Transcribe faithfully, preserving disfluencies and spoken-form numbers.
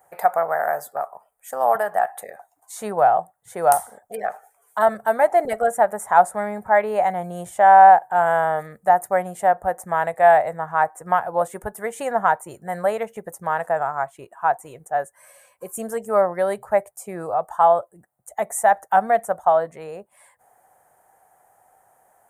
Tupperware as well. She'll order that too. She will. She will. Yeah. Um, Amrit and Nicholas have this housewarming party, and Anisha, um, that's where Anisha puts Monica in the hot, well, she puts Rishi in the hot seat, and then later she puts Monica in the hot seat, hot seat and says, it seems like you are really quick to, apo- to accept Amrit's apology.